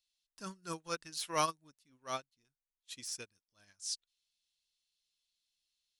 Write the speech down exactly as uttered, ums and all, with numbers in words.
"Don't know what is wrong with you, Rania," she said at last.